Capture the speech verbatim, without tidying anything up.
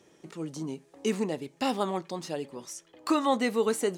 pour le dîner et vous n'avez pas vraiment le temps de faire les courses. Commandez vos recettes